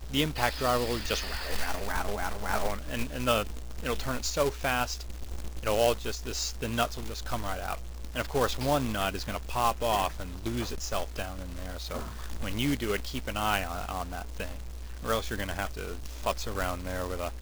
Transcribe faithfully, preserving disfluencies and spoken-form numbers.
the impact driver will just rattle, rattle, rattle, rattle, rattle, and, and the it'll turn it so fast, it'll all just, this, the nuts will just come right out. And of course one nut is going to pop off and lose itself down in there, so when you do it, keep an eye on, on that thing, or else you're going to have to futz around there with a